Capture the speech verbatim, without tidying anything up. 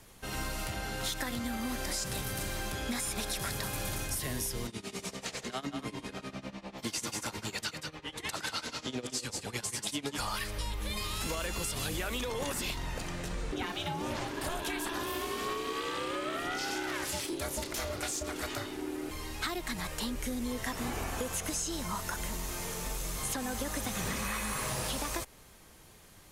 光の王としてなすべきこと。戦争に何の意味だ。行き先が見えた。だから命を燃やす義務がある。我こそは闇の王子。闇の王後継者。なぜか私のこと。遥かな天空に浮かぶ美しい王国。その玉座で舞う気高